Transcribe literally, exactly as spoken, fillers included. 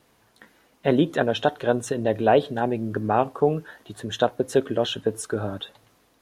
Er liegt an der Stadtgrenze in der gleichnamigen Gemarkung, die zum Stadtbezirk Loschwitz gehört.